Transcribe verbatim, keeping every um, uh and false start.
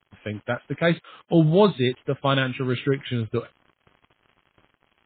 think that's the case? Or was it the financial restrictions that